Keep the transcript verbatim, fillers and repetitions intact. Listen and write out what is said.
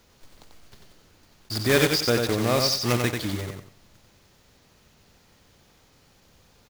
Сбер, кстати, у нас на такие.